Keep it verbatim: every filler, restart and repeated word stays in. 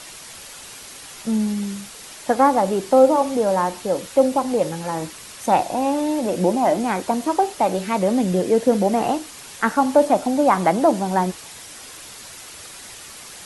Ừm, thật ra là vì tôi với ông đều là kiểu chung quan điểm rằng là sẽ để bố mẹ ở nhà chăm sóc ấy, tại vì hai đứa mình đều yêu thương bố mẹ ấy. À không, tôi sẽ không có dám đánh đồng rằng là